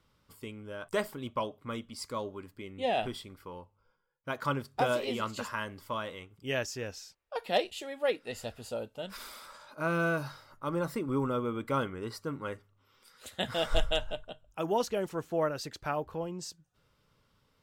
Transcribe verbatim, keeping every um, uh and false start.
thing that definitely Bulk, maybe Skull would have been yeah. pushing for. That kind of dirty, underhand just... fighting. Yes, yes. Okay, should we rate this episode then? Uh, I mean, I think we all know where we're going with this, don't we? I was going for a four out of six power coins,